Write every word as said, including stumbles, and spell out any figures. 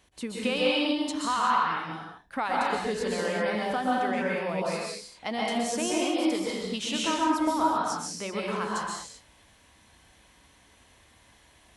To gain time, cried the prisoner in a thundering voice, and at the same instant he shook off his bonds. They were cut.